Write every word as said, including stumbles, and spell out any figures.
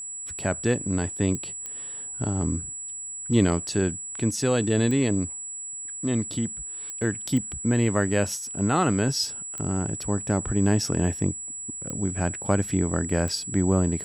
kept it. And I think, um, you know, to conceal identity and and keep or keep many of our guests anonymous, uh, it's worked out pretty nicely. And I think we've had quite a few of our guests be willing to